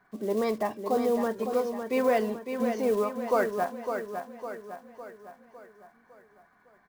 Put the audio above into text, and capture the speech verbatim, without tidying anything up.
Complementa con neumáticos Pirelli P Zero Corsa.